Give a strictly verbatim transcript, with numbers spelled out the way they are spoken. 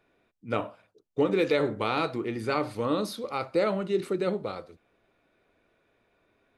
Não. Quando ele é derrubado, eles avançam até onde ele foi derrubado.